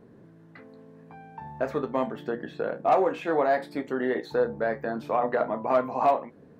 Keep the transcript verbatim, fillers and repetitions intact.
That's what the bumper sticker said. I wasn't sure what Acts two thirty-eight said back then, so I got my Bible out and